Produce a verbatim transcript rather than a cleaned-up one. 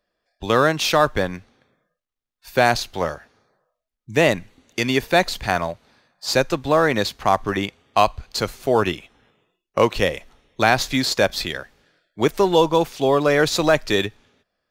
Blur and sharpen, fast blur. Then, in the effects panel, set the blurriness property up to forty. Okay, last few steps here. With the logo floor layer selected,